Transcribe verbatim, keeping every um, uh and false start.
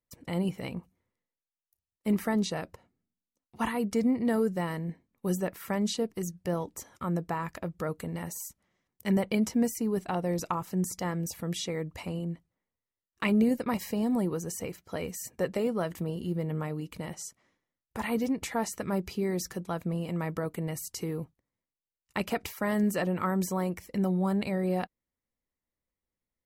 anything. In friendship, what I didn't know then was that friendship is built on the back of brokenness, and that intimacy with others often stems from shared pain. I knew that my family was a safe place, that they loved me even in my weakness, but I didn't trust that my peers could love me in my brokenness too. I kept friends at an arm's length in the one area